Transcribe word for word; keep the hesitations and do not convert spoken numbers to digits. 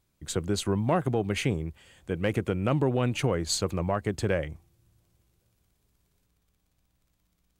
of this remarkable machine that make it the number one choice of the market today.